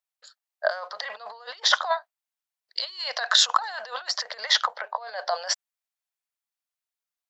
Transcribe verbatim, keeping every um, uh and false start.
Е, потрібно було ліжко. І так шукаю, дивлюсь, таке ліжко прикольне, там не